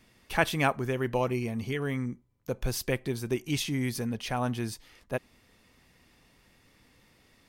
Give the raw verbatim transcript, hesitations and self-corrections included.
catching up with everybody and hearing the perspectives of the issues and the challenges that